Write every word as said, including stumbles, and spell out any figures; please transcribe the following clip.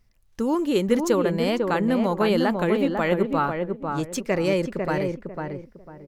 தூங்கி எந்திரிச்ச உடனே கண்ணு முகம் எல்லாம் கழுவி பழகுப்பா. எச்சிக்கரையா இருக்கு பாரு.